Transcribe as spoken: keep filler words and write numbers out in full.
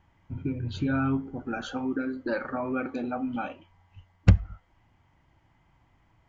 Influenciado por las obras de Robert Delaunay.